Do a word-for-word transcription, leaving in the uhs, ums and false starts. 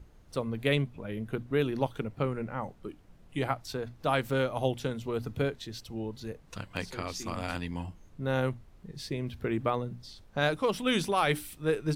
on the gameplay and could really lock an opponent out, but you had to divert a whole turn's worth of purchase towards it. Don't make so cards seemed, like that anymore. No, it seemed pretty balanced. Uh, of course, Lose Life, the, the